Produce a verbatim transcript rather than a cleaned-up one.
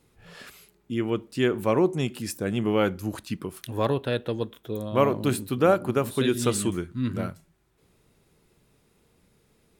И вот те воротные кисты, они бывают двух типов. Ворота – это вот… Ворот, то есть туда, куда входят сосуды. Угу. Да.